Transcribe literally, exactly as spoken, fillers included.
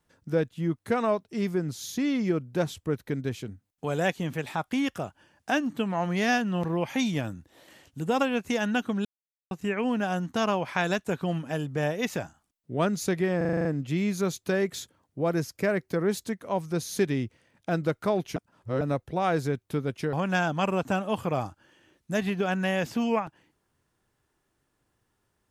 that you cannot even see your desperate condition. ولكن في الحقيقة أنتم عميان روحيا لدرجة أنكم لا تستطيعون أن تروا حالتكم البائسة. Once again, Jesus takes what is characteristic of the city and the culture and applies it to the church. هنا مرة أخرى نجد أن يسوع